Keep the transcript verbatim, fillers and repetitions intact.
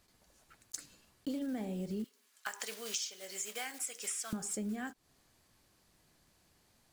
Il M E R I attribuisce le residenze che sono assegnate